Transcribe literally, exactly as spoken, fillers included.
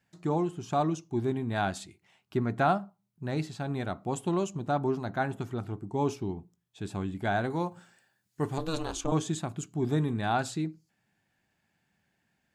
και όλους τους άλλους που δεν είναι άσοι. Και μετά να είσαι σαν ιεραπόστολος, μετά μπορείς να κάνεις το φιλανθρωπικό σου σε εισαγωγικά έργο, προσπαθώντας να σώσεις αυτούς που δεν είναι άσοι.